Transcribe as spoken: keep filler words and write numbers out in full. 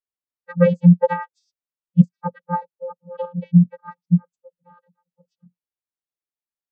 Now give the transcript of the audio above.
The reason for that is copyright for